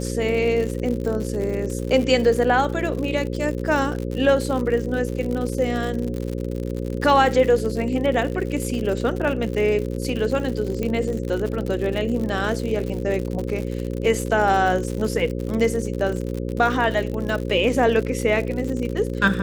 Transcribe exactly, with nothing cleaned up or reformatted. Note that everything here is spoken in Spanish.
Entonces, entonces, entiendo ese lado, pero mira que acá los hombres no es que no sean caballerosos en general, porque sí lo son, realmente sí lo son. Entonces si necesitas de pronto yo en el gimnasio y alguien te ve como que estás, no sé, necesitas bajar alguna pesa, lo que sea que necesites, ajá,